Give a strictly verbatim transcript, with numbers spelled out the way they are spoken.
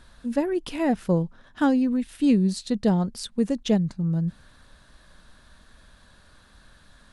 Very careful how you refuse to dance with a gentleman.